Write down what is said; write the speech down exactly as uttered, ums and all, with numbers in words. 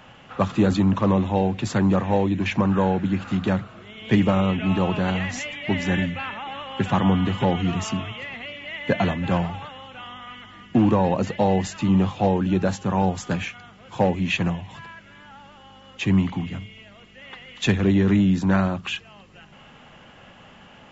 وقتی از این کانال ها که سنگرهای دشمن را به یکدیگر پیوند می‌داده است بگذری، به فرمانده خواهی رسید، به علمدار. او را از آستین خالی دست راستش خواهی شناخت. چه میگویم؟ چهره ریز نقش